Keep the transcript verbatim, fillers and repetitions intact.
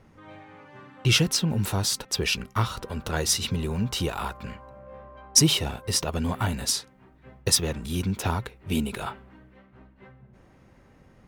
Die Schätzung umfasst zwischen acht und dreißig Millionen Tierarten. Sicher ist aber nur eines: Es werden jeden Tag weniger.